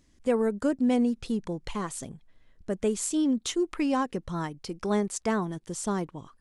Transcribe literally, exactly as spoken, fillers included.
There were a good many people passing, but they seemed too preoccupied to glance down at the sidewalk.